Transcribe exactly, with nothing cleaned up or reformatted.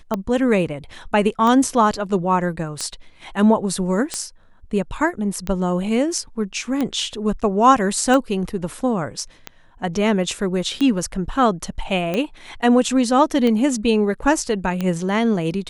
obliterated by the onslaught of the water ghost. And what was worse, the apartments below his were drenched with the water soaking through the floors, a damage for which he was compelled to pay, and which resulted in his being requested by his landlady